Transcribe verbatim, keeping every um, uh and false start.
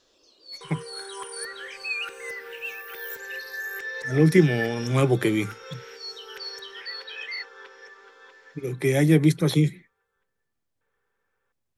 El último nuevo que vi. Lo que haya visto así.